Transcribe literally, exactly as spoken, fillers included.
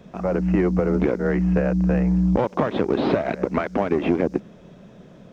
About a few, but it was Good. a very sad thing. Well, of course it was sad, but my point is you had the